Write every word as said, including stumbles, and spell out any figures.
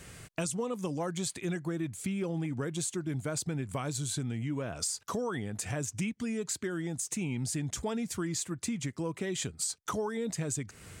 As one of the largest integrated fee-only registered investment advisors in the U S, Corient has deeply experienced teams in twenty-three strategic locations. Corient has ex-